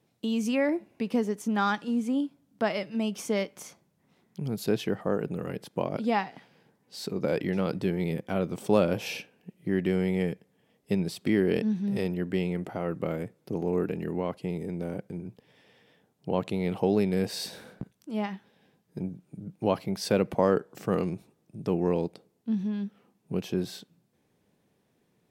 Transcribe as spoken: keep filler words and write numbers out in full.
easier because it's not easy, but it makes it... It sets your heart in the right spot. Yeah. So that you're not doing it out of the flesh. You're doing it in the spirit, mm-hmm. and you're being empowered by the Lord, and you're walking in that and walking in holiness. Yeah. And walking set apart from the world, mm-hmm. which is